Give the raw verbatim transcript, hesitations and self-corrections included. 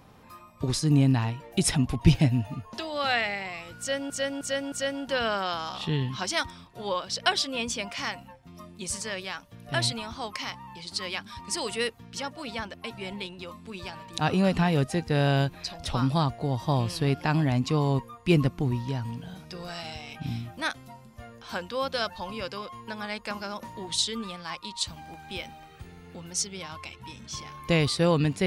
五十年来一成不变。对，真真真真的是，好像我是二十年前看也是这样，二十年后看也是这样，可是我觉得比较不一样的，哎，园林有不一样的地方啊，因为它有这个重化过后，嗯、所以当然就变得不一样了。对，嗯、那很多的朋友都那个来刚刚五十年来一成不变，我们是不是也要改变一下？对，所以我们这